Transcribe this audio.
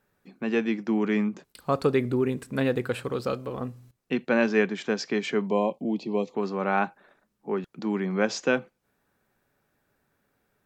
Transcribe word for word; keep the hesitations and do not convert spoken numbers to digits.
Negyedik Durint. Hatodik Durint, negyedik a sorozatban van. Éppen ezért is lesz később a, úgy hivatkozva rá, hogy Durin veszte.